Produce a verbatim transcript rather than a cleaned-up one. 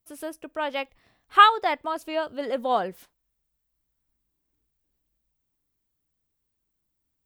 hypothesis to project how the atmosphere will evolve.